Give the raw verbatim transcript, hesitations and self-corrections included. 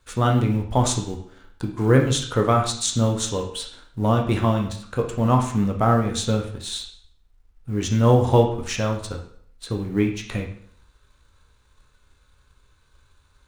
if landing were possible, the grimmest crevassed snow slopes lie behind to cut one off from the barrier surface. There is no hope of shelter till we reach Cape.